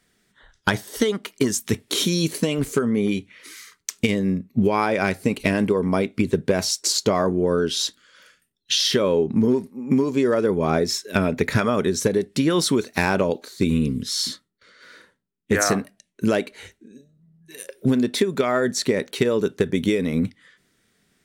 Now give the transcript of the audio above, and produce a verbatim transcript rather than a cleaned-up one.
I think is the key thing for me in why I think Andor might be the best Star Wars show, move, movie or otherwise, uh, to come out, is that it deals with adult themes. It's yeah. an like when the two guards get killed at the beginning,